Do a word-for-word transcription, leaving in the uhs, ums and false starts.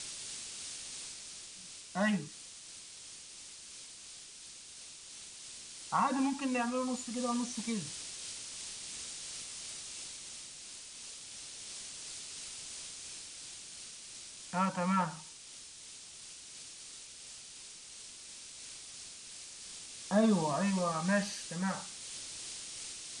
ايوه، عادي ممكن نعمله نص كده ونص كده. اه تمام. ايوه ايوه ماشي تمام.